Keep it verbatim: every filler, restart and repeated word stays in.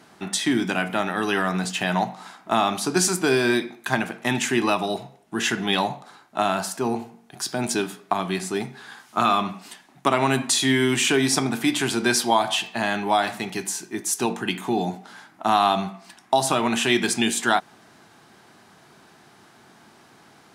two that I've done earlier on this channel. Um, so this is the kind of entry-level Richard Mille, uh, still expensive, obviously. Um, but I wanted to show you some of the features of this watch and why I think it's it's still pretty cool. Um, also, I want to show you this new strap.